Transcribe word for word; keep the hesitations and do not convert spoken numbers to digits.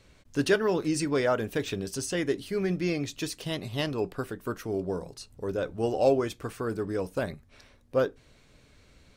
The general easy way out in fiction is to say that human beings just can't handle perfect virtual worlds, or that we'll always prefer the real thing. But